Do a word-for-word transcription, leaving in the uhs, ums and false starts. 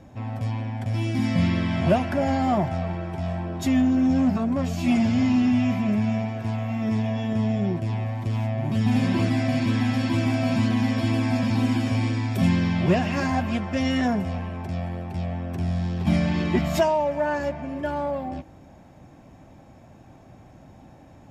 Welcome to the machine. Where have you been? It's alright, we know.